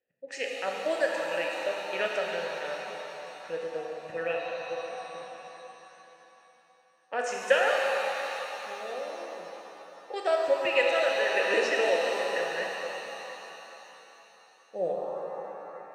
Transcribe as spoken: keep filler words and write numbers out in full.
혹시 안 보는 장르 있어? 이런 장르는 그래도 너무 별로일 것 같고. 아 진짜? 어, 어, 난 좀비 괜찮은데 왜, 왜 싫어? 어떤 것 때문에? 어.